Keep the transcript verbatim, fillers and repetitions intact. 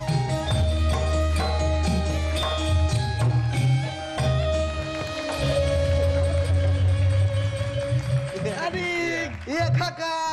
Adik, iya kakak.